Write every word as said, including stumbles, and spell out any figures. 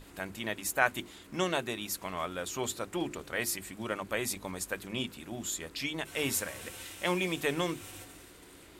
Tantina di stati non aderiscono al suo statuto, tra essi figurano paesi come Stati Uniti, Russia, Cina e Israele. È un limite non